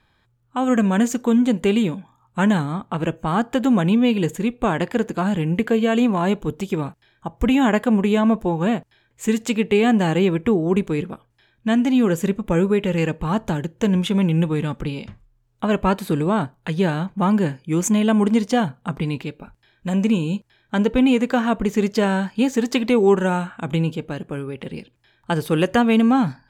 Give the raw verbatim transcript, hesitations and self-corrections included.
அவரோட மனசு கொஞ்சம் தெளியும். ஆனால் அவரை பார்த்ததும் மணிமேகலை சிரிப்பை அடக்கிறதுக்காக ரெண்டு கையாலையும் வாயை பொத்திக்குவா. அப்படியும் அடக்க முடியாமல் போக சிரிச்சுக்கிட்டே அந்த அறையை விட்டு ஓடி போயிடுவா. நந்தினியோட சிரிப்பு பழுவேட்டரையரை பார்த்து அடுத்த நிமிஷமே நின்று போயிடும். அப்படியே அவரை பார்த்து சொல்லுவா, ஐயா வாங்க, யோசனையெல்லாம் முடிஞ்சிருச்சா அப்படின்னு கேட்பா. நந்தினி, அந்த பெண் எதுக்காக அப்படி சிரிச்சா, ஏன் சிரிச்சுக்கிட்டே ஓடுறா அப்படின்னு கேட்பாரு பழுவேட்டரையர். அதை சொல்லத்தான் வேணுமா,